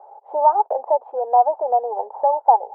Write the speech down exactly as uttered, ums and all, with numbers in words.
She laughed and said she had never seen anyone so funny.